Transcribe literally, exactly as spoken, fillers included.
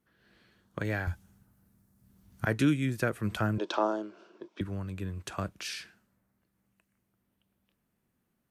But yeah, I do use that from time to time if people want to get in touch.